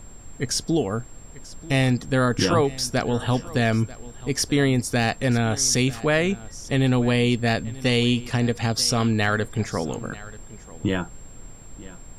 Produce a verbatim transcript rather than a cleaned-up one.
explore, and there are tropes yeah. that will help them experience that in a safe way and in a way that they kind of have some narrative control over. Yeah.